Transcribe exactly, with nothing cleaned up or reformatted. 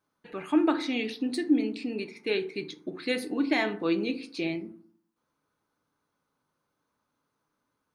Бурхан багшийн ертөнцид мэдлэн гэдэгтээ итгэж үхлээс үл айн буйныг хичээнэ.